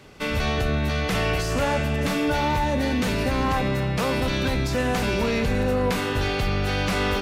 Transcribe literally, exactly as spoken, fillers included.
Slept the night in the cab of a big ten wheel.